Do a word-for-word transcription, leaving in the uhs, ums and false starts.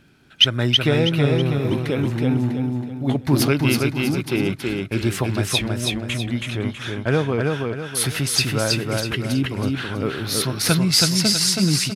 jamaïcaine, auquel vous proposerez des écoutes et, et des formations publiques. Alors, alors, ce festival Esprit Libre, ça signifie